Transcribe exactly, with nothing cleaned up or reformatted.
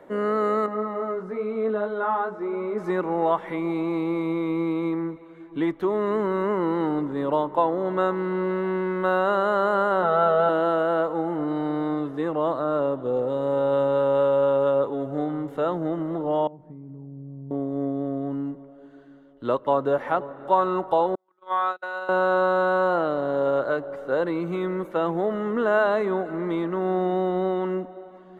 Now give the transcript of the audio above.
تنزيل العزيز الرحيم لتنذر قوما ما أنذر آباؤهم فهم غافلون لقد حق القول على أكثرهم فهم لا يؤمنون